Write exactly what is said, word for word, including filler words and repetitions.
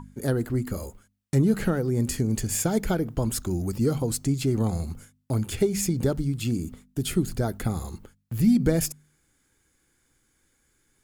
Eric Rico, and you're currently in tune to Psychotic Bump School with your host D J Rome on K C W G the truth dot com. The best